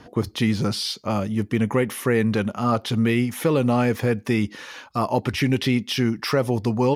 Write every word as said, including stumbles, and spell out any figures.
with Jesus. Uh, you've been a great friend and are to me. Phil and I have had the uh, opportunity to travel the world